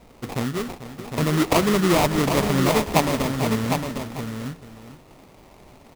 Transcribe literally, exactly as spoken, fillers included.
changes, and then we are going to be able to get another comment on